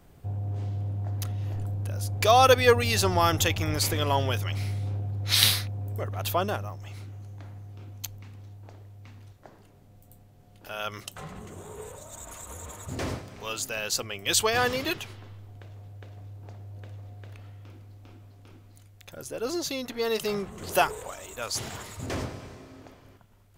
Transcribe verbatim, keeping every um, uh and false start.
There's gotta be a reason why I'm taking this thing along with me. We're about to find out, aren't we? Um, was there something this way I needed? Because there doesn't seem to be anything that way, does there?